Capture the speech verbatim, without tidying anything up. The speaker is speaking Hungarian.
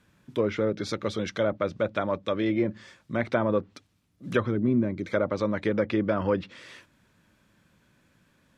utolsó előtti szakaszon is Carapaz betámadta a végén, megtámadott gyakorlatilag mindenkit Carapaz annak érdekében, hogy